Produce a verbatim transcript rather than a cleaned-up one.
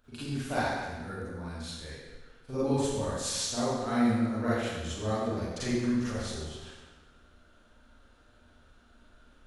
a key fact in urban landscape. For the most part, stout iron erections grounded like tapering trestles.